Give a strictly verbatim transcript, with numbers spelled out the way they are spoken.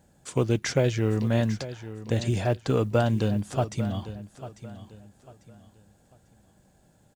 For the treasure meant that he had to abandon Fatima.